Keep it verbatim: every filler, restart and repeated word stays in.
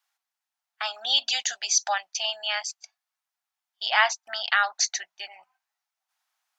I need you to be spontaneous. He asked me out to dinner.